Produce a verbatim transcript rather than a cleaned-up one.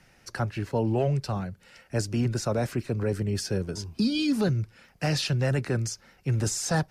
country for a long time has been the South African Revenue Service. Mm. Even as shenanigans in the S A P